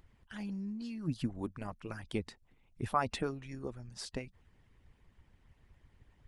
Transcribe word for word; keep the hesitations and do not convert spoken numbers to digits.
I knew you would not like it if I told you of a mistake.